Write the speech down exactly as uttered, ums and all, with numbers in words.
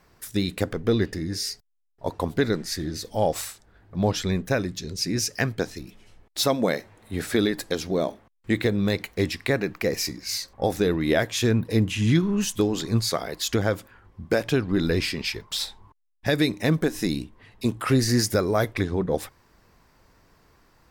the capabilities or competencies of emotional intelligence is empathy. Somewhere you feel it as well. You can make educated guesses of their reaction and use those insights to have better relationships. Having empathy increases the likelihood of